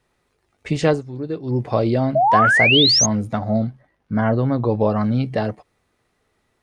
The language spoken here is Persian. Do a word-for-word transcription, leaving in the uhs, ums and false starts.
پیش از ورود اروپاییان در سدهی شانزدهم مردم گوارانی در